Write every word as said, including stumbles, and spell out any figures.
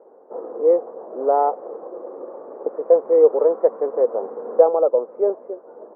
es la existencia y ocurrencia exenta de tránsito. Llamo a la conciencia